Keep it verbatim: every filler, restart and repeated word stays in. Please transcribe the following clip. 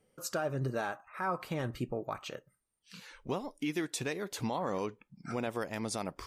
Let's dive into that. How can people watch it? Well, either today or tomorrow, whenever Amazon approves